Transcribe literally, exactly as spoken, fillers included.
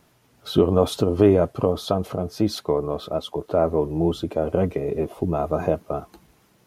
Sur nostre via pro San Francisco nos ascoltava un musica reggae e fumava herba.